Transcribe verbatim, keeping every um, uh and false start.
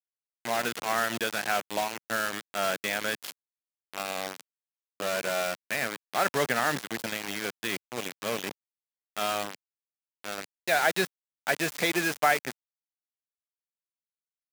Armada's arm doesn't have long-term uh, damage. Um, but, uh, man, a lot of broken arms recently in the U F C. Holy moly. Um, uh, yeah, I just I just hated this fight because